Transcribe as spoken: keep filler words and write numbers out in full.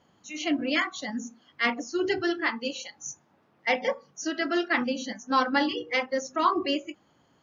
substitution reactions at suitable conditions. At suitable conditions, normally at a strong basic